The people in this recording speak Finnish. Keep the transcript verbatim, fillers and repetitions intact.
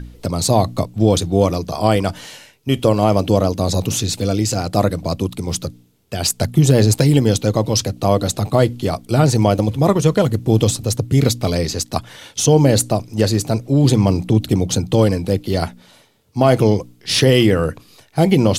tämän saakka vuosi vuodelta aina. Nyt on aivan tuoreeltaan saatu siis vielä lisää tarkempaa tutkimusta tästä kyseisestä ilmiöstä, joka koskettaa oikeastaan kaikkia länsimaita, mutta Markus Jokelakin puhuu tuossa tästä pirstaleisesta somesta, ja siis tämän uusimman tutkimuksen toinen tekijä Michael Shyer, hänkin